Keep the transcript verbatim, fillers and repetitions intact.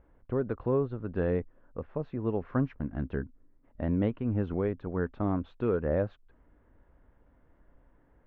Toward the close of the day, a fussy little Frenchman entered, and making his way to where Tom stood, asked,